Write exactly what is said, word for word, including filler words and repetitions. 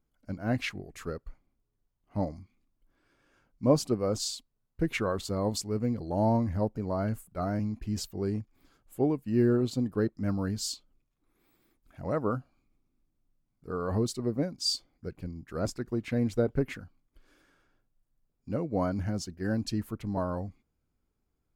an actual trip home. Most of us picture ourselves living a long, healthy life, dying peacefully, full of years and great memories. However, there are a host of events that can drastically change that picture. No one has a guarantee for tomorrow,